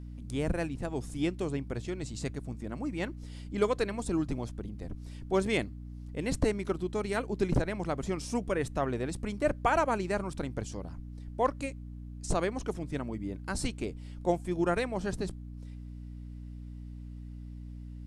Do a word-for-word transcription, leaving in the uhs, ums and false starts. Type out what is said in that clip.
y he realizado cientos de impresiones y sé que funciona muy bien. Y luego tenemos el último Sprinter. Pues bien, en este microtutorial utilizaremos la versión súper estable del Sprinter para validar nuestra impresora, porque sabemos que funciona muy bien. Así que configuraremos este